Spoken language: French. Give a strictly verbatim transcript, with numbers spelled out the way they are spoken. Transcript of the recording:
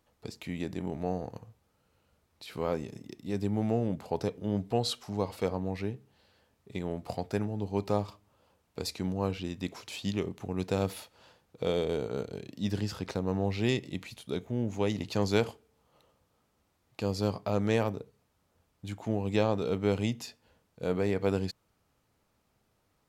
Parce qu'il y a des moments, euh, tu vois, il y a, il y a des moments où on, prend te- où on pense pouvoir faire à manger et on prend tellement de retard parce que moi j'ai des coups de fil pour le taf, euh, Idriss réclame à manger et puis tout d'un coup on voit il est quinze heures, quinze heures, ah merde, du coup on regarde Uber Eats, euh, bah il n'y a pas de resto.